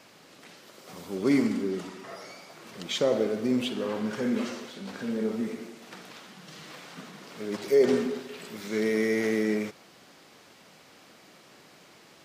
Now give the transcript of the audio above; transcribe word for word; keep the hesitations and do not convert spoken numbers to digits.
ההורים ואישה וילדים של הרב נחמיה, של נחמיה לביא, בבית אל, ו...